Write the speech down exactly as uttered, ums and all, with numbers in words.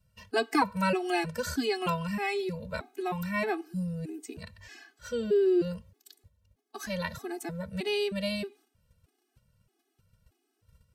แล้วกลับมาโรงแรมก็คือยังร้องไห้อยู่แบบร้องไห้แบบฮือจริงๆอ่ะคือโอเคหลายคนอาจจะแบบไม่ได้ไม่ได้